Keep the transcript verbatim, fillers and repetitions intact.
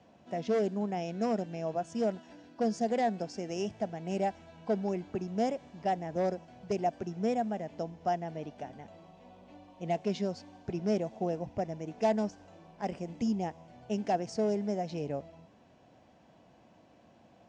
Estalló en una enorme ovación, consagrándose de esta manera como el primer ganador de la primera maratón panamericana. En aquellos primeros Juegos Panamericanos, Argentina encabezó el medallero.